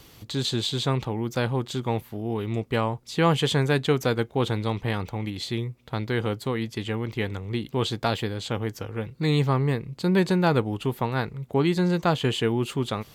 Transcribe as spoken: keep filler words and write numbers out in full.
支持师生投入在后志工服务为目标，希望学生在救灾的过程中培养同理心、团队合作与解决问题的能力，落实大学的社会责任。另一方面，针对政大的补助方案，国立政治大学学务处长